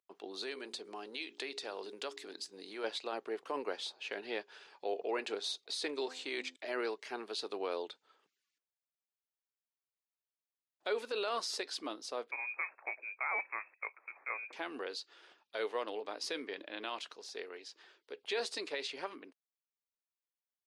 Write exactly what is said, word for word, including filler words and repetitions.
example, zoom into minute details in documents in the U S Library of Congress, shown here, or, or into a, a single huge aerial canvas of the world. Over the last six months, I've cameras over on All About Symbian in an article series, but just in case you haven't been